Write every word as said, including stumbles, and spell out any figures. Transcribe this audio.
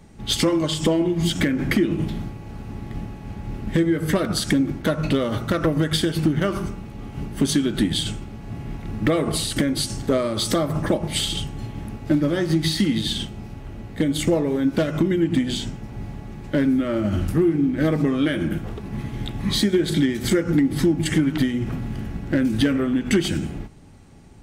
Stronger storms can kill. Heavier floods can cut, uh, cut off access to health facilities. Droughts can st uh, starve crops, and the rising seas can swallow entire communities and uh, ruin arable land, seriously threatening food security and general nutrition.